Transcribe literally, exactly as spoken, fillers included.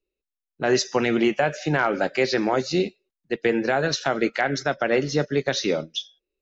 La disponibilitat final d'aquest emoji dependrà dels fabricants d'aparells i aplicacions.